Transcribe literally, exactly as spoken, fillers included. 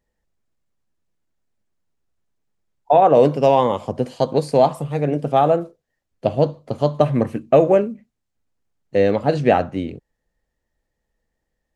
اه لو انت طبعا حطيت خط، بص هو احسن حاجه ان انت فعلا تحط خط احمر في الاول، آه، محدش بيعديه.